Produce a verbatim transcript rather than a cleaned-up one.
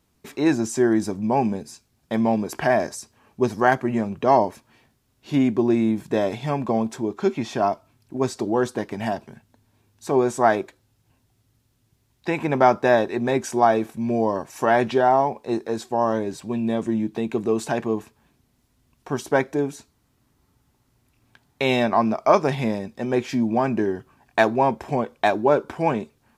is a series of moments and moments past. With rapper Young Dolph, he believed that him going to a cookie shop was the worst that can happen. So it's like, thinking about that, it makes life more fragile as far as whenever you think of those type of perspectives. And on the other hand, it makes you wonder at one point, at what point